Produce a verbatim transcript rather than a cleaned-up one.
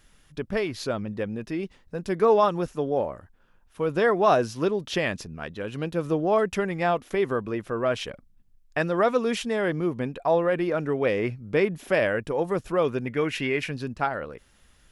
to pay some indemnity than to go on with the war, for there was little chance, in my judgment, of the war turning out favorably for Russia, and the revolutionary movement already underway bade fair to overthrow the negotiations entirely.